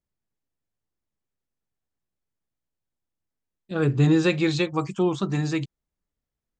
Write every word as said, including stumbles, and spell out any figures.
Evet, denize girecek vakit olursa denize